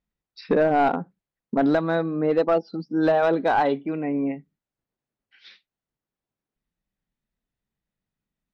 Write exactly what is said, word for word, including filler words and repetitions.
अच्छा, मतलब मैं मेरे पास उस लेवल का आईक्यू नहीं है।